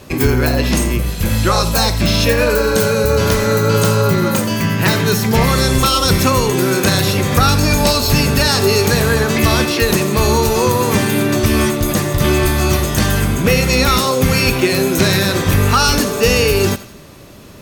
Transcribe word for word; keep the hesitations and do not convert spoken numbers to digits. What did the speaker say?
As she draws back the show. And this morning Mama told her that she probably won't see Daddy very much anymore. Maybe on weekends and holidays.